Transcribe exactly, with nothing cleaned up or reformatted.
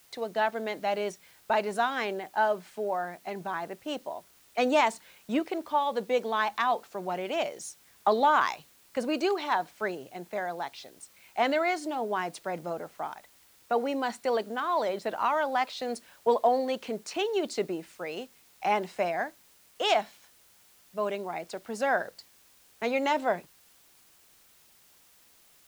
to a government that is by design of, for, and by the people. And yes, you can call the big lie out for what it is, a lie, because we do have free and fair elections, and there is no widespread voter fraud. But we must still acknowledge that our elections will only continue to be free and fair if voting rights are preserved. Now, you're never